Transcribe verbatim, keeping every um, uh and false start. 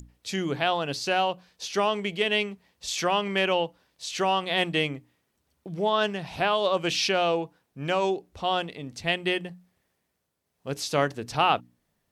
to Hell in a Cell. Strong beginning, strong middle, strong ending. One hell of a show, no pun intended. Let's start at the top.